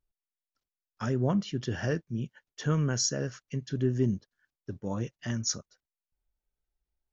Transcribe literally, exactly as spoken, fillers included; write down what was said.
"I want you to help me turn myself into the wind," the boy answered.